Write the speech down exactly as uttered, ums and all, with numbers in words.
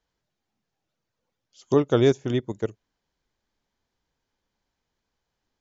сколько лет филиппу киркорову